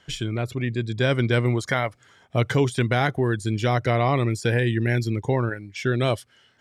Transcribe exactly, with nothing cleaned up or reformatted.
And that's what he did to Devin. Devin was kind of uh, coasting backwards, and Jacques got on him and said, hey, your man's in the corner. And sure enough,